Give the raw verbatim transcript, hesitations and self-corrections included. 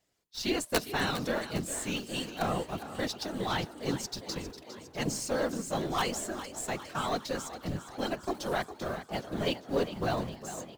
She is the founder and C E O of Christian Life Institute and serves as a licensed psychologist and clinical director at Lakewood Wellness.